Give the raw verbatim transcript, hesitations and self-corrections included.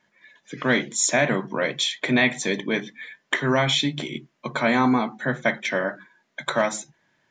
The Great Seto Bridge connected with Kurashiki, Okayama Prefecture, across